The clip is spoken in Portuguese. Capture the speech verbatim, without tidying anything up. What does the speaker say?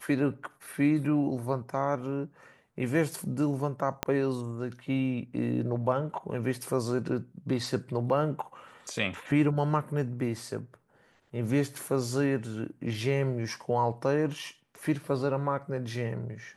prefiro, prefiro levantar, eh, em vez de, de levantar peso aqui eh, no banco, em vez de fazer bíceps no banco, Sim. prefiro uma máquina de bíceps. Em vez de fazer gêmeos com halteres, prefiro fazer a máquina de gêmeos.